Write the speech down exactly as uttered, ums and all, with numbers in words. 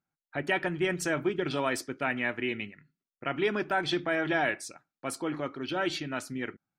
Хотя Конвенция выдержала испытания временем, проблемы также появляются, поскольку окружающий нас мир